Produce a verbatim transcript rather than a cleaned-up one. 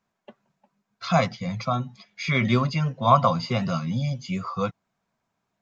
太田川是流经广岛县的一级河川。